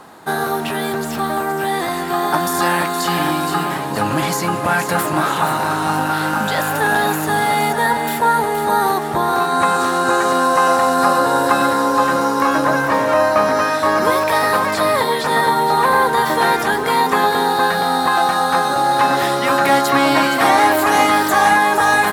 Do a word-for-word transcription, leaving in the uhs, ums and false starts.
I'm searching the missing part of my heart, just to say them fall apart. We can't change the world if we're together. You catch me